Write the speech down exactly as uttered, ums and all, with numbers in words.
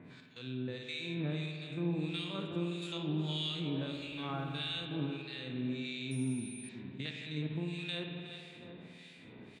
الذين يؤذون رسول الله لهم عذاب أليم يحلفون